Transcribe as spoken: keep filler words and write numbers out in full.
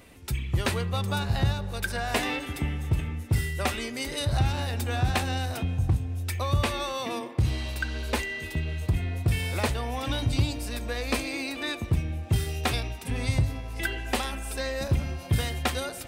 You whip up my appetite. Don't leave me here high and dry. Oh, well, I don't wanna jinx it, baby. Can't twist myself at the